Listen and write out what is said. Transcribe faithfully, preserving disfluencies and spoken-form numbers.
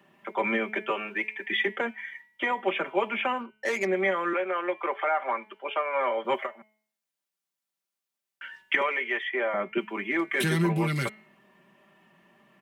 νοσοκομείου και τον δείκτη της είπε, και όπως ερχόντουσαν έγινε μια, ένα ολόκληρο φράγμα, το πώς ένα οδόφραγμα. Και όλη η ηγεσία του Υπουργείου και, και του Υπουργού